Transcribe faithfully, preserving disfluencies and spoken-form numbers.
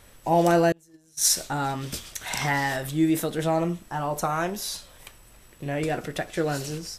All my lenses um, have U V filters on them at all times. You know, you got to protect your lenses.